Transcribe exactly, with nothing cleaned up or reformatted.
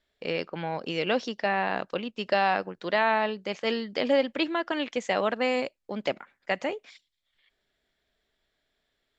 eh, como ideológica, política, cultural, desde el, desde el prisma con el que se aborde un tema, ¿cachai?